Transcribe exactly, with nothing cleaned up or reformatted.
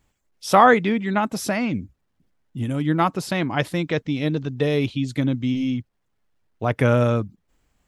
sorry, dude, you're not the same. You know, you're not the same. I think at the end of the day, he's going to be like a